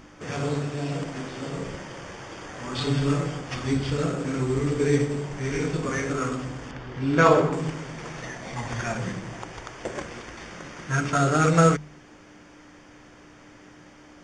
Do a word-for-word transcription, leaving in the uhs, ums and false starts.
അപേക്ഷ അങ്ങനെ ഓരോരുത്തരെയും പേരെടുത്ത് പറയേണ്ടതാണ്. എല്ലാവർക്കും നമസ്കാരം. ഞാൻ സാധാരണ